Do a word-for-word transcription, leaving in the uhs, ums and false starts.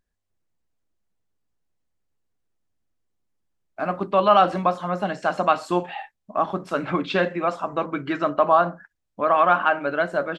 انا كنت والله العظيم بصحى مثلا الساعه سبعة الصبح، واخد سندوتشاتي واصحى بضرب الجزم طبعا، واروح رايح على المدرسه يا باشا.